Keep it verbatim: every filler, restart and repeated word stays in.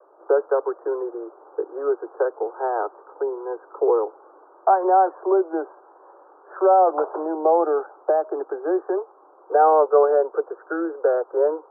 best opportunity that you as a tech will have to clean this coil. All right, now I've slid this shroud with the new motor back into position. Now I'll go ahead and put the screws back in.